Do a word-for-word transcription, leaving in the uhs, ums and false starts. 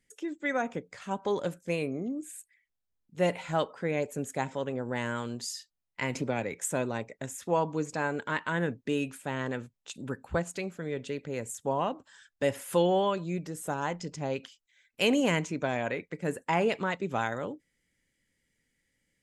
Give me like a couple of things that help create some scaffolding around antibiotics. So like a swab was done. I, I'm a big fan of requesting from your G P a swab before you decide to take any antibiotic, because A, it might be viral.